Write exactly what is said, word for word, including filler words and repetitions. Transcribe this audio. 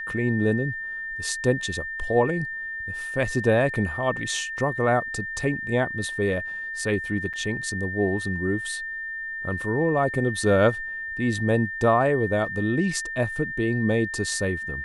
clean linen. The stench is appalling. The fetid air can hardly struggle out to taint the atmosphere, save through the chinks in the walls and roofs. And for all I can observe, these men die without the least effort being made to save them.